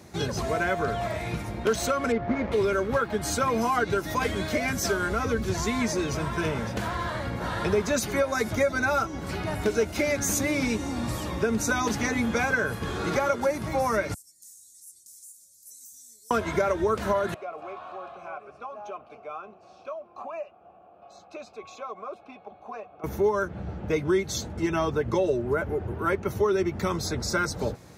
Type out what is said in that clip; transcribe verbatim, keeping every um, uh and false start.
Whatever. There's so many people that are working so hard. They're fighting cancer and other diseases and things. And they just feel like giving up because they can't see themselves getting better. You got to wait for it. You got to work hard. You got to wait for it to happen. Don't jump the gun. Don't quit. Statistics show most people quit before they reach, you know, the goal, right, right before they become successful.